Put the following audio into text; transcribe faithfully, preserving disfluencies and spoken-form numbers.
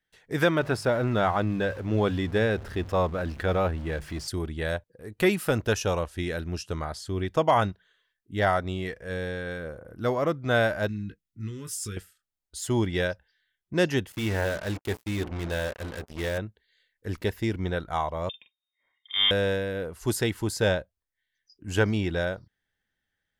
إذا ما تساءلنا عن مولدات خطاب الكراهية في سوريا، كيف انتشر في المجتمع السوري؟ طبعا يعني آه، لو أردنا أن نوصف سوريا نجد فيها الكثير من الأديان، الكثير من الأعراق، آه، فسيفساء جميلة،